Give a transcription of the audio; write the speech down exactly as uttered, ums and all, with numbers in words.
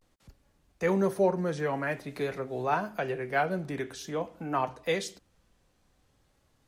Té una forma geomètrica irregular allargada en direcció nord-est.